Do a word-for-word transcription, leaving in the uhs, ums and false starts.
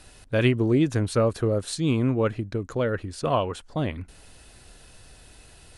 that he believed himself to have seen what he declared he saw was plain.